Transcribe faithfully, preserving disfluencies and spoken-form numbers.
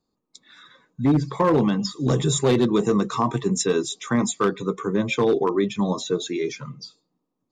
These parliaments legislated within the competences transferred to the provincial or regional associations.